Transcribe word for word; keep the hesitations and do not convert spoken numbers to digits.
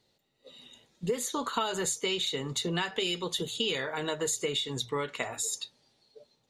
This will cause a station to not be able to hear another station's broadcast.